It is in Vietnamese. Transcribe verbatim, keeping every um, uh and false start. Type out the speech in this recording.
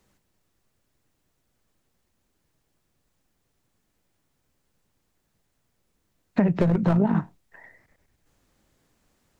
đó, đó là